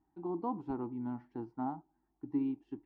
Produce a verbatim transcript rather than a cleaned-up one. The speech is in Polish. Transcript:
Czego dobrze robi mężczyzna, gdy jej przypisuje